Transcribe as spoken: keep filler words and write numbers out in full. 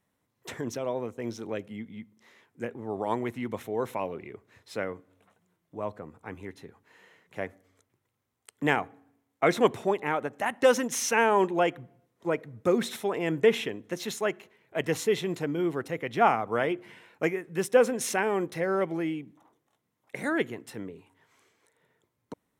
Turns out all the things that like you, you that were wrong with you before follow you. So welcome, I'm here too, okay? Now, I just want to point out that that doesn't sound like, like boastful ambition. That's just like a decision to move or take a job, right? Like this doesn't sound terribly arrogant to me.